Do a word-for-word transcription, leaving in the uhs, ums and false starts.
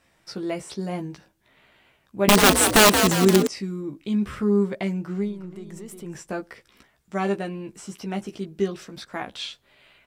so less land. What is at stake is really to improve and green the existing stock rather than systematically build from scratch.